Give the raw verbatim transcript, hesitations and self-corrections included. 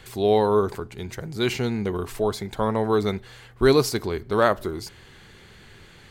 floor for in transition. They were forcing turnovers. And realistically, the Raptors,